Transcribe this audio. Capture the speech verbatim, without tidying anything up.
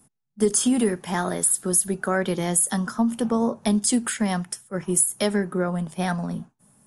The Tudor palace was regarded as uncomfortable and too cramped for his ever-growing family.